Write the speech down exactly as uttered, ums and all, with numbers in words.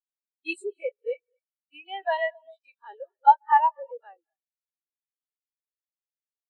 কিছু ক্ষেত্রে দিনের বেলা দৃষ্টি ভালো বা খারাপ হতে পারে।